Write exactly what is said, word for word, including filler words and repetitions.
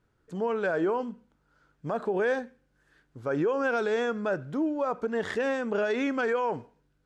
אתמול להיום, מה קורה? ויאמר עליהם, מדוע פניכם רעים היום?